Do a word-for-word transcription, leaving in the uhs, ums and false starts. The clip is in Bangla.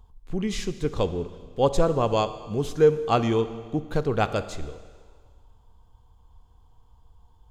পুলিশ সূত্রে খবর, পচার বাবা মুসলেম আলীও কুখ্যাত ডাকাত ছিল।